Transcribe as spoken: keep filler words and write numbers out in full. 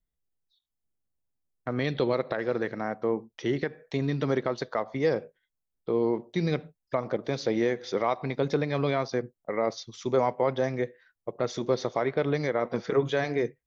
हमें दोबारा टाइगर देखना है, तो ठीक है, तीन दिन तो मेरे ख्याल से काफी है। तो तीन दिन का प्लान करते हैं, सही है। रात में निकल चलेंगे हम लोग यहाँ से, रात सुबह वहां पहुंच जाएंगे, अपना सुबह सफारी कर लेंगे, रात में फिर रुक जाएंगे।